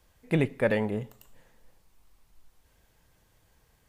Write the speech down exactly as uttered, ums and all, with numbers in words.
Click करेंगे।